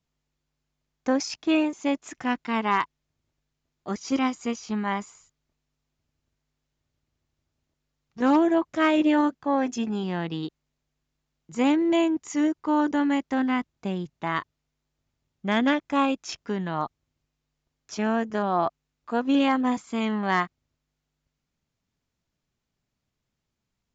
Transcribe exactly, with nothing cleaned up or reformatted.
都市建設課からお知らせします。道路改良工事により全面通行止めとなっていたななかい地区の町道小檜山線は